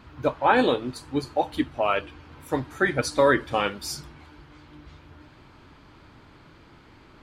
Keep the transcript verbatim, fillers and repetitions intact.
The island was occupied from prehistoric times.